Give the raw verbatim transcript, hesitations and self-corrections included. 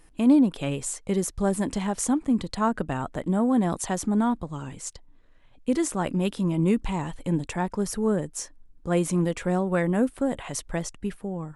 In any case, it is pleasant to have something to talk about that no one else has monopolized. It is like making a new path in the trackless woods, blazing the trail where no foot has pressed before.